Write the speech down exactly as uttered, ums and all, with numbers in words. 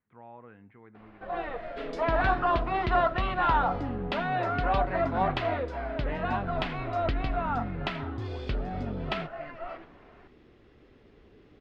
enthralled and enjoyed the movie.